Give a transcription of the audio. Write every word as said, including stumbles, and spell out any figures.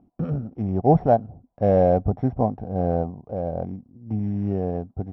i Rusland øh, på et tidspunkt, øh, øh, lige øh, på det